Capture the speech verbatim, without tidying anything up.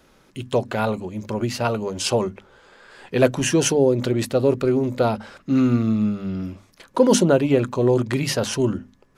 y toca algo, improvisa algo en sol. El acucioso entrevistador pregunta, mmm, ¿cómo sonaría el color gris azul?